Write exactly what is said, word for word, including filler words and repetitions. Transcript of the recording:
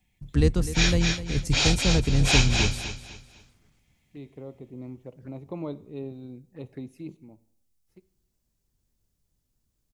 completo sin la existencia de una creencia en Dios. Sí, creo que tiene mucha razón. Así como el, el estoicismo. Sí,